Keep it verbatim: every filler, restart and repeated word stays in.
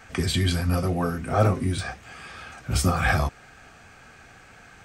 is usually another word. I don't use it. It's not hell.